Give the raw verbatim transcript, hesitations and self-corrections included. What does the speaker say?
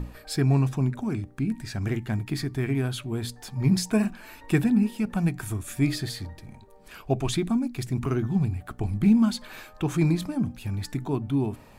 σε μονοφωνικό ελ πι της αμερικανικής εταιρείας Westminster και δεν έχει επανεκδοθεί σε σι ντι. Όπως είπαμε και στην προηγούμενη εκπομπή μας, το φημισμένο πιανιστικό ντουο